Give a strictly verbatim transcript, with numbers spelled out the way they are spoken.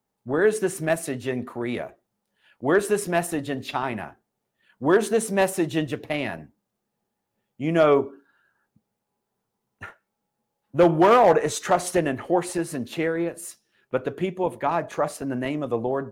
Where's this message in Korea? Where's this message in China? Where's this message in Japan? You know, the world is trusting in horses and chariots, but the people of God trust in the name of the Lord